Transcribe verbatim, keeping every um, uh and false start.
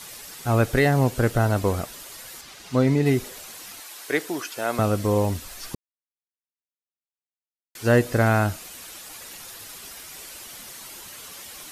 ale priamo pre Pána Boha. Moji milí, pripúšťam, alebo zajtra